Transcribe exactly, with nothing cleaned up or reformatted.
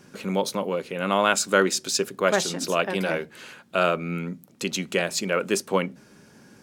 and what's not working. And I'll ask very specific questions, questions. like, okay. you know, um, did you guess, you know, at this point,